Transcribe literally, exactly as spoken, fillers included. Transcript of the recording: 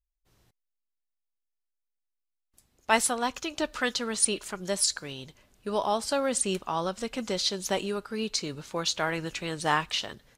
By selecting to print a receipt from this screen, you will also receive all of the conditions that you agree to before starting the transaction.